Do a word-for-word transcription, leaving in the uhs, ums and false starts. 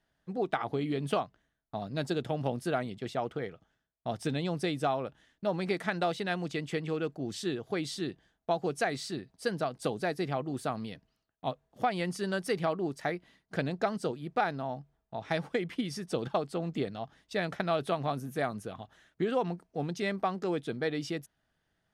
全部打回原状，哦，那这个通膨自然也就消退了，哦，只能用这一招了。那我们可以看到，现在目前全球的股市、汇市，包括债市，正早走在这条路上面。哦，换言之呢，这条路才可能刚走一半哦，哦，还未必是走到终点哦。现在看到的状况是这样子哈、哦。比如说，我们我们今天帮各位准备了一些